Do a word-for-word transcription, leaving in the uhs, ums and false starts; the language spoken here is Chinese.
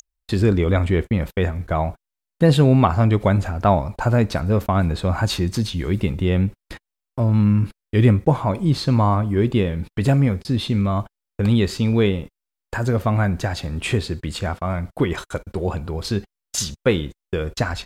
其实这个流量就会变得非常高。但是我马上就观察到他在讲这个方案的时候，他其实自己有一点点嗯，有点不好意思吗？有一点比较没有自信吗？可能也是因为他这个方案价钱确实比其他方案贵很多很多，是几倍的价钱